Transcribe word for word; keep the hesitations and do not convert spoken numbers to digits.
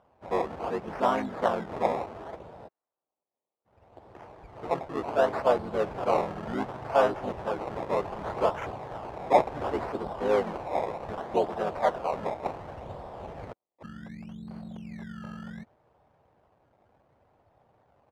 the design side for onto the back side of their car, remove the tires and the tires from the construction. Often they sort of burn what we're going to talk about now.